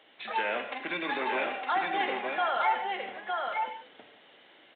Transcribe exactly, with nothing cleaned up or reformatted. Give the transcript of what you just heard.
진짜요? 그 정도로 넓어요? 그 정도로 넓어요?